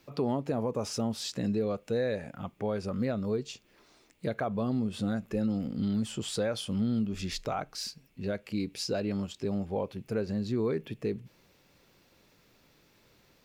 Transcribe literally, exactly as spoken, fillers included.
Ontem a votação se estendeu até após a meia-noite e acabamos, né, tendo um, um insucesso num dos destaques, já que precisaríamos ter um voto de trezentos e oito e teve